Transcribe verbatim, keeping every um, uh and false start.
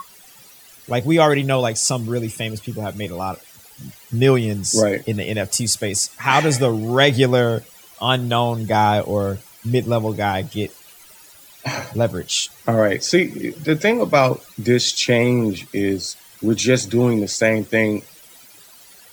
Like we already know, like some really famous people have made a lot of millions right. in the N F T space. How does the regular unknown guy or mid-level guy get leverage? All right. See, the thing about this change is we're just doing the same thing